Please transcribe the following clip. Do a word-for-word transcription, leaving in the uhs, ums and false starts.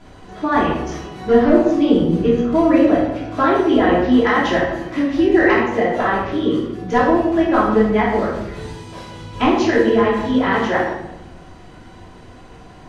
Client. The host name is Corelic. Find the I P address, computer access I P. Double-click on the network. Enter the I P address.